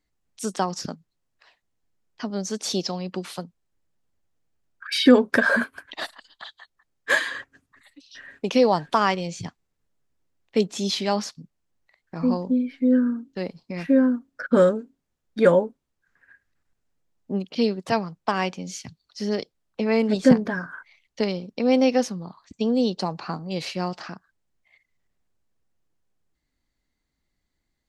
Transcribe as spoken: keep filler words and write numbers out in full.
制造成，他们是其中一部分。修改。你可以往大一点想，飞机需要什么？然后飞机需要对需要壳油。你可以再往大一点想，就是因为你想更大。对，因为那个什么行李转盘也需要它。